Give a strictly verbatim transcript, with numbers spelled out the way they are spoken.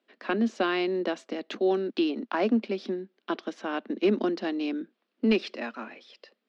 kann es sein, dass der Ton den eigentlichen Adressaten im Unternehmen nicht erreicht.